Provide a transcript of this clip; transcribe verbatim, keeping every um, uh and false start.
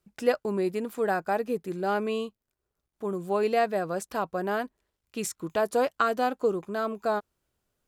इतले उमेदीन फुडाकार घेतिल्लो आमी, पूण वयल्या वेवस्थापनान किस्कुटाचोय आदार करूंक ना आमकां.